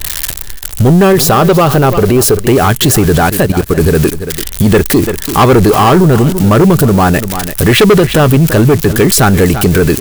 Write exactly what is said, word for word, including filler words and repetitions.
முன்னாள் சாதவாகனா பிரதேசத்தை ஆட்சி செய்ததாக அறியப்படுகிறது. இதற்கு அவரது ஆளுநரும் மருமகனுமான ரிஷபதத்தாவின் கல்வெட்டுக்கள் சான்றளிக்கின்றது.